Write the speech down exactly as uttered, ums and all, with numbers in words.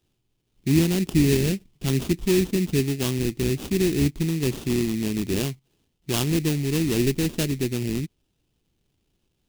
우연한 기회에 당시 포에이센 제국왕에게 시를 읊는 것이 인연이 되어 왕의 도움으로 열여덟 살이 되던 해인